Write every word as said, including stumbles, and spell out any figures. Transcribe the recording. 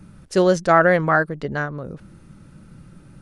Till his daughter and Margaret did not move.